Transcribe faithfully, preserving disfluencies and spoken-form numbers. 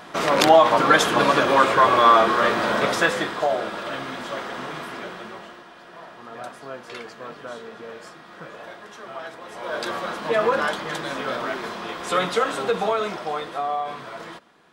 Block the rest of the motherboard from uh, excessive cold. My last legs here is much better, guys. Yeah, what? So in terms of the boiling point, um,